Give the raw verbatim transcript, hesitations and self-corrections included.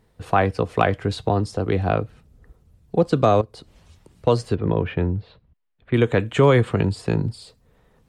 the fight or flight response that we have. What about positive emotions? If you look at joy, for instance,